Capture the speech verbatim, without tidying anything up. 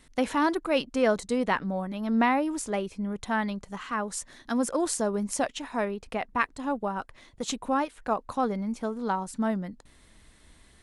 They found a great deal to do that morning, and Mary was late in returning to the house, and was also in such a hurry to get back to her work that she quite forgot Colin until the last moment.